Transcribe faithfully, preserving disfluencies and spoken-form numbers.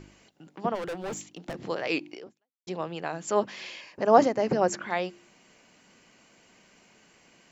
one of the most impactful. Like it, it was changing on me lah. So when I watched the entire film, I was crying.